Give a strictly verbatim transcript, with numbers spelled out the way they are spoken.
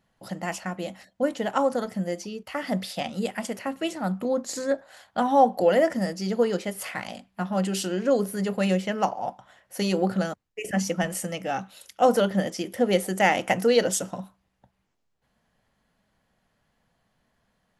很大差别。我也觉得澳洲的肯德基它很便宜，而且它非常的多汁，然后国内的肯德基就会有些柴，然后就是肉质就会有些老，所以我可能非常喜欢吃那个澳洲的肯德基，特别是在赶作业的时候。